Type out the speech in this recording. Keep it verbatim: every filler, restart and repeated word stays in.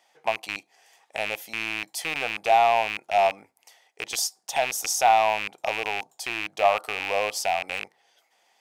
monkey, and if you tune them down, um, it just tends to sound a little too dark or low sounding.